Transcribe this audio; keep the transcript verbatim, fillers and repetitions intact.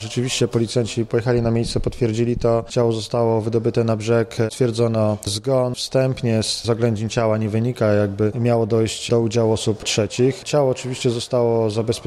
Rzeczywiście policjanci pojechali na miejsce, potwierdzili to. Ciało zostało wydobyte na brzeg, stwierdzono zgon. Wstępnie z zaględzin ciała nie wynika, jakby miało dojść do udziału osób trzecich. Ciało oczywiście zostało zabezpieczone